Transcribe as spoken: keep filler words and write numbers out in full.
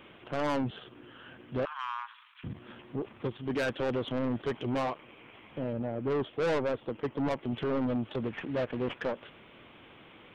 pounds. That's what the guy told us when we picked them up. And uh, there was four of us that picked them up and threw them into the back of this truck.